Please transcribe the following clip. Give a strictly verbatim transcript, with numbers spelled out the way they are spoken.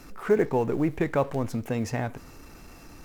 critical that we pick up on some things happening.